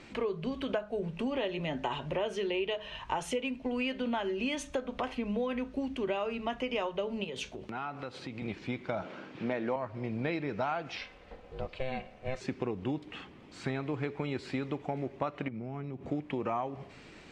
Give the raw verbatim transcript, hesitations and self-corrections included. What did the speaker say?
produto da cultura alimentar brasileira, a ser incluído na lista do patrimônio cultural e material da Unesco. Nada significa melhor mineiridade do que esse produto sendo reconhecido como patrimônio cultural